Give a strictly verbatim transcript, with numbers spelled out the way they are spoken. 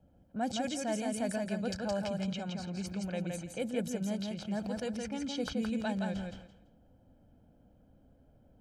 მათ შორის არიან საგანგებოდ ქალაქიდან ჩამოსული სტუმრების, კედლებზე ნაჭრის ნაკუთებისგან შექმნილი პანოები.